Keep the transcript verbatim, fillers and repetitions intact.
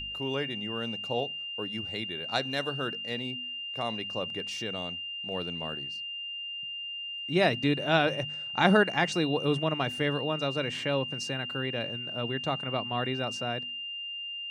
Kool-Aid and you were in the cult, or you hated it. I've never heard any comedy club get shit on more than Marty's. Yeah, dude. Uh, I heard, actually, it was one of my favorite ones. I was at a show up in Santa Clarita, and uh, we were talking about Marty's outside.